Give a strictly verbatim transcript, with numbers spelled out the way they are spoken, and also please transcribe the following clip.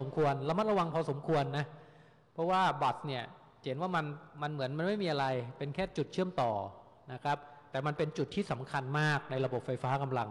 สมควรระมัดระวังพอสมควรนะเพราะว่าบอทเนี่ยเห็นว่ามันมันเหมือนมันไม่มีอะไรเป็นแค่จุดเชื่อมต่อนะครับแต่มันเป็นจุดที่สำคัญมากในระบบไฟฟ้ากำลัง